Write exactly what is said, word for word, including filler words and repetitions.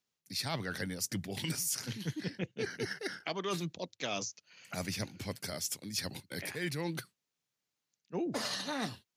Ich habe gar kein Erstgeborenes. Aber du hast einen Podcast. Aber ich habe einen Podcast und ich habe auch eine Erkältung. Oh.